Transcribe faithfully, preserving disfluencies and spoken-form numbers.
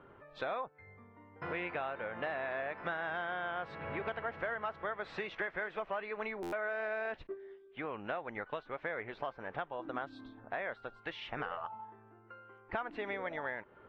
So, we got our neck mask. You got the Great Fairy Mask wherever sea stray fairies will fly to you when you wear it. You'll know when you're close to a fairy who's lost in a temple of the masked airs. That's the Shema. Come and see me when you're wearing